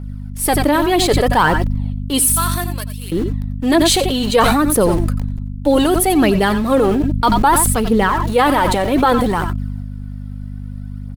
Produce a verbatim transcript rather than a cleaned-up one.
सतराव्या शतकात इस्फाहानमधील नक्श-ई-जहां चौक पोलोचे मैदान म्हणून अब्बास पहिला या राजाने बांधला.